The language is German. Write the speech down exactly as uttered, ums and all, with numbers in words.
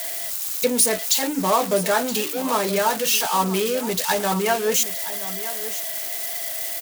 Im September begann die umayyadische Armee mit einer mehrwöchigen